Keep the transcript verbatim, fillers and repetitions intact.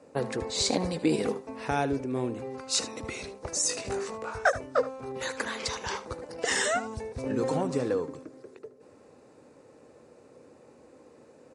rajo shanni beero haalud mawne shanni beeri sigi fuba le grand dialogue le grand dialogue